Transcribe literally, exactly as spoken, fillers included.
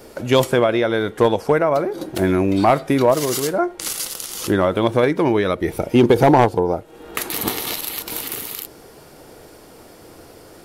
Yo cebaría el electrodo fuera, ¿vale? En un mártir o algo que tuviera. Y no, lo tengo cebadito, me voy a la pieza. Y empezamos a soldar.